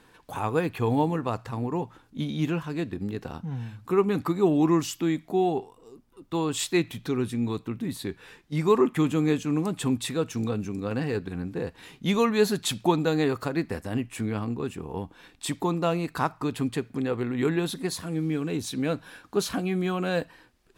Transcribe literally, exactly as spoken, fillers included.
과거의 경험을 바탕으로 이 일을 하게 됩니다. 음. 그러면 그게 옳을 수도 있고 또 시대에 뒤떨어진 것들도 있어요. 이거를 교정해 주는 건 정치가 중간중간에 해야 되는데 이걸 위해서 집권당의 역할이 대단히 중요한 거죠. 집권당이 각 그 정책 분야별로 열여섯 개 상임위원회 있으면 그 상임위원회